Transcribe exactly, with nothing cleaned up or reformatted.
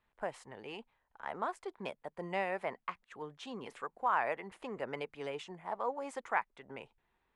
Personally, I must admit that the nerve and actual genius required in finger manipulation have always attracted me.